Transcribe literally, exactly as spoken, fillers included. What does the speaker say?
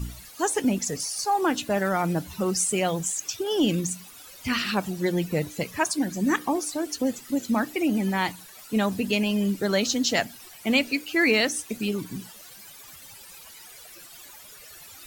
Plus, it makes it so much better on the post-sales teams to have really good fit customers. And that all starts with, with marketing in that, you know, beginning relationship. And if you're curious, if you